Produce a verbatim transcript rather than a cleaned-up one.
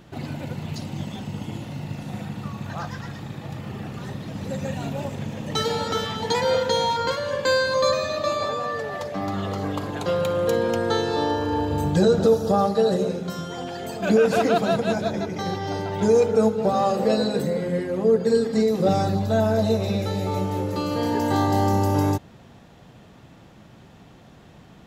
Đưa tung pagal hai, đưa tung pagal hai, वो दिल दीवाना है।